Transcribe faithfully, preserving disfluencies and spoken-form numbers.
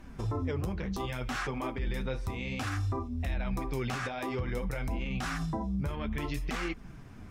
Eu nunca tinha visto uma beleza assim. Era muito linda e olhou pra mim. Não acreditei.